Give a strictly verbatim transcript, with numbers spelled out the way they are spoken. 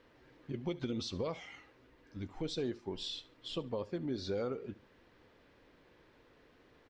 Yewwi-d lmesbeḥ deg ufus ayeffus, ṣubbeɣ timizar.